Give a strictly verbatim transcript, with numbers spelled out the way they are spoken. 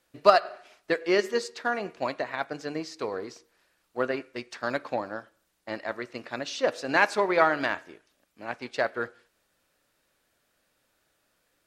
But there is this turning point that happens in these stories where they, they turn a corner and everything kind of shifts. And that's where we are in Matthew. Matthew chapter